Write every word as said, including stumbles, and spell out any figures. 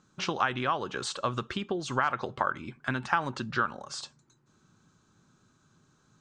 ideologist of the People's Radical Party and a talented journalist.